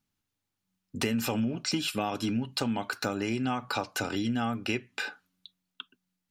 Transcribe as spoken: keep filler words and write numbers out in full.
Denn vermutlich war die Mutter Magdalena Katharina geb.